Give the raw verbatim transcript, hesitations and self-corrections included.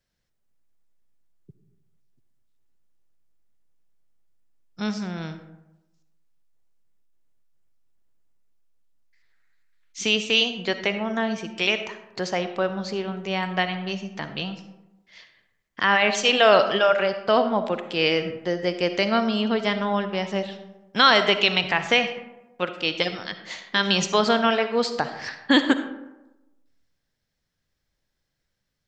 Ujú. Sí, sí, yo tengo una bicicleta, entonces ahí podemos ir un día a andar en bici también. A ver si lo, lo retomo, porque desde que tengo a mi hijo ya no volví a hacer. No, desde que me casé, porque ya ma- a mi esposo no le gusta.